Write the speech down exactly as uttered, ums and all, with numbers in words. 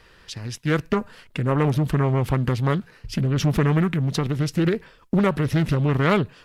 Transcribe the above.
O sea, es cierto que no hablamos de un fenómeno fantasmal, sino que es un fenómeno que muchas veces tiene una presencia muy real.